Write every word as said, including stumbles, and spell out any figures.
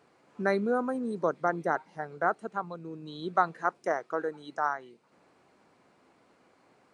ในเมื่อไม่มีบทบัญญัติแห่งรัฐธรรมนูญนี้บังคับแก่กรณีใด